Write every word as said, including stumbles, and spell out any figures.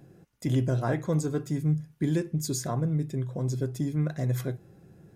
Die Liberalkonservativen bildeten zusammen mit den Konservativen eine Fraktion.